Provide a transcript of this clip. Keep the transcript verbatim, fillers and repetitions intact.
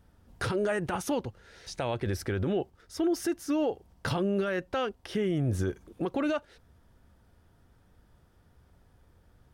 考え出そうとしたわけですけれども、その説を考えたケインズ、まあ、これが